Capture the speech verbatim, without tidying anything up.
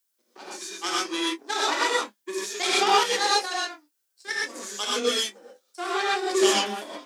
This is unbelievable. No, I don't know. This is unbelievable. Unbelievable.